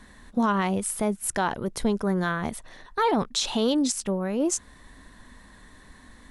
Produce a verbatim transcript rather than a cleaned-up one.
"Why," said Scott with twinkling eyes, "I don't change stories."